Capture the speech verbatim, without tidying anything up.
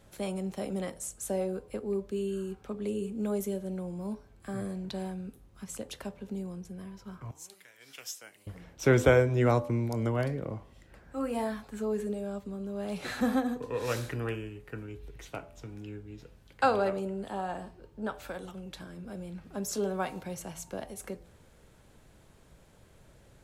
thing in thirty minutes, so it will be probably noisier than normal, and um, I've slipped a couple of new ones in there as well. Oh, okay, interesting. So is there a new album on the way, or? Oh yeah, there's always a new album on the way. When can we can we expect some new music? Oh, I mean, uh, not for a long time. I mean, I'm still in the writing process, but it's good